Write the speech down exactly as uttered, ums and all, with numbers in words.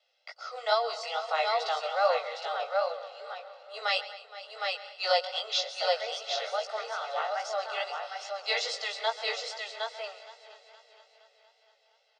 who knows, you know, five years down the road, five years down the road, you might, you might, you might be like anxious, you're like anxious, what's going on? Why am I so, you know, there's just, there's nothing, there's just, there's nothing.